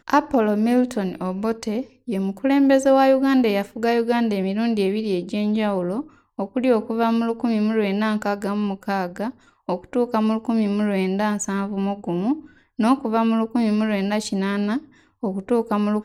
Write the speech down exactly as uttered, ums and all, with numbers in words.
Apollo Milton Obote ye mukulembeze wa Uganda eyafuga Uganda emirundi ebiri egy'enjawulo okuli okuva mu lukumi mu lwenda nkaaga mu mukaaga okutuuka mu lukumi mu lwenda nsanvu mu gumu n'okuva mu lukumi mu lwenda kinaana okutuuka mu